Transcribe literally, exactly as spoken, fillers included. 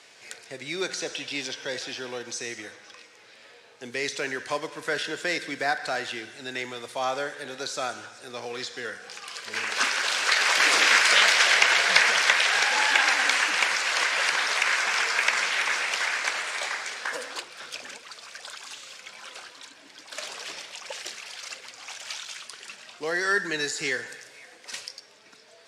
Have you accepted Jesus Christ as your Lord and Savior? And based on your public profession of faith, we baptize you in the name of the Father, and of the Son, and the Holy Spirit. Amen. Lori Erdman is here.